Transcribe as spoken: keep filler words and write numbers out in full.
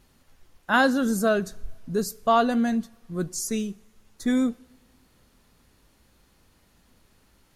As a result, this Parliament would see two